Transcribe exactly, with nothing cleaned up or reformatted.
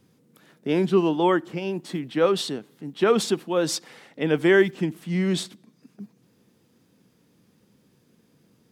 The angel of the Lord came to Joseph, and Joseph was in a very confused